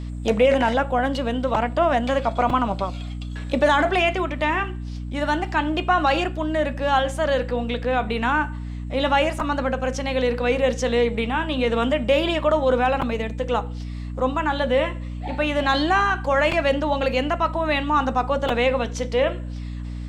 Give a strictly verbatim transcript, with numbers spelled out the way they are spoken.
எப்படியே இது நல்லா குழஞ்சி வெந்து வரட்டும். வெந்ததுக்கப்புறமா நம்ம பார்ப்போம். இப்போ இதை அடுப்பில் ஏற்றி விட்டுட்டேன். இது வந்து கண்டிப்பாக வயிறு புண்ணு இருக்குது, அல்சர் இருக்குது உங்களுக்கு அப்படின்னா, இல்லை வயிறு சம்மந்தப்பட்ட பிரச்சனைகள் இருக்குது, வயிறு எரிச்சல் இப்படின்னா நீங்கள் இது வந்து டெய்லியே கூட ஒரு வேளை நம்ம இதை எடுத்துக்கலாம், ரொம்ப நல்லது. இப்போ இது நல்லா குழைய வெந்து உங்களுக்கு எந்த பக்குவம் வேணுமோ அந்த பக்குவத்தில் வேக வச்சுட்டு